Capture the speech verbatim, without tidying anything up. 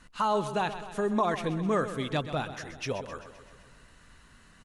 How's that for Martin Murphy, the Bantry jobber?